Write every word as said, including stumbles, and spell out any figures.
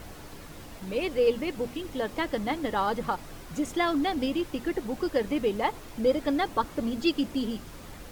में railway booking क्लर्कै कन्नै नराज हा जिसलै उ'न्नै मेरी टिकट बुक करदे बेल्लै मेरे कन्नै बदतमीजी कीती ही।